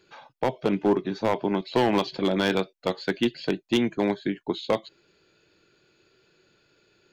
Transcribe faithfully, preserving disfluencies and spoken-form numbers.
Papenburgi saabunud soomlastele näidatakse kitsaid tingimusi, kus Saksamaa